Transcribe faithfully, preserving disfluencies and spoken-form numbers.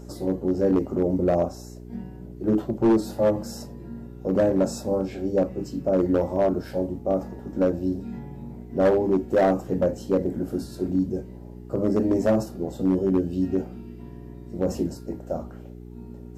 se reposaient les colomblas, et le troupeau de sphinx regagne la sauvagerie à petits pas. Il aura le chant du pâtre toute la vie. Là-haut, le théâtre est bâti avec le feu solide, comme les astres dont se nourrit le vide. Et voici le spectacle.